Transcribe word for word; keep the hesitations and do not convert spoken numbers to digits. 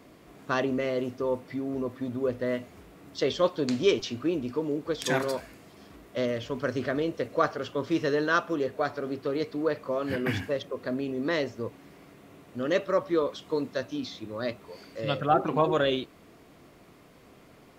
pari merito, più uno, più due te, sei sotto di dieci, quindi comunque sono, certo. eh, sono praticamente quattro sconfitte del Napoli e quattro vittorie tue con lo stesso cammino in mezzo. Non è proprio scontatissimo, ecco. Eh, no, tra l'altro qua vorrei